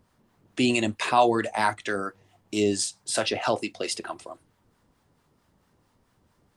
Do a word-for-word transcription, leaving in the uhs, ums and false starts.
being an empowered actor is such a healthy place to come from.